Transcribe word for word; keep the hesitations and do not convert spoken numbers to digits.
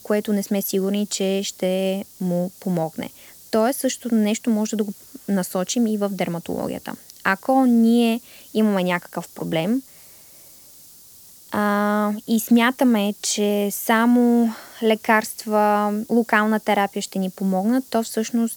което не сме сигурни, че ще му помогне. Тоест, същото нещо може да го насочим и в дерматологията. Ако ние имаме някакъв проблем а, и смятаме, че само лекарства, локална терапия ще ни помогнат, то всъщност